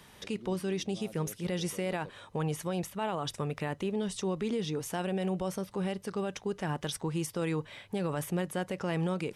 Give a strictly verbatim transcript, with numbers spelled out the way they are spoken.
pozorišnih i filmskih režisera. On je svojim stvaralaštvom i kreativnošću obilježio savremenu bosansko-hercegovačku teatarsku historiju. Njegova smrt zatekla je mnoge